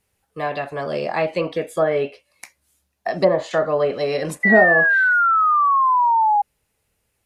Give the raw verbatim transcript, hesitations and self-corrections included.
No, definitely. I think it's like been a struggle lately. And so